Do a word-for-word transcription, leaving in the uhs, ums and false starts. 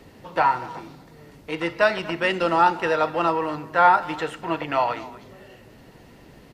Tanti, e i dettagli dipendono anche dalla buona volontà di ciascuno di noi.